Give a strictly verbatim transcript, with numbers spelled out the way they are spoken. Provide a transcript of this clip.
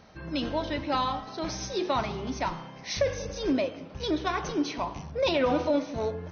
民国水票受西方的影响，设计精美，印刷精巧，内容丰富，